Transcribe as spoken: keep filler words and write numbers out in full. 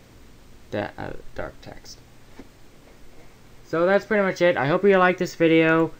that uh, dark text. So that's pretty much it. I hope you liked this video.